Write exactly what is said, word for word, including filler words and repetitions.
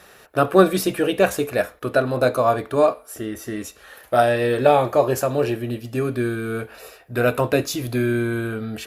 D'un point de vue sécuritaire, c'est clair. Totalement d'accord avec toi. C'est, c'est, c'est- bah, là encore récemment, j'ai vu les vidéos de, de la tentative de,